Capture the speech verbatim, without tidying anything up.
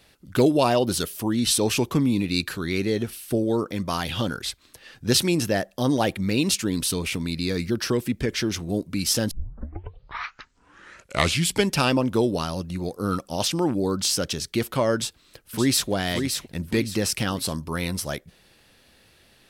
Go Wild is a free social community created for and by hunters. This means that unlike mainstream social media, your trophy pictures won't be censored. As you spend time on Go Wild, you will earn awesome rewards such as gift cards, free swag, free sw- and big discounts on brands like